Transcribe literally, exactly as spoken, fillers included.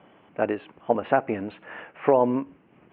that is Homo sapiens, from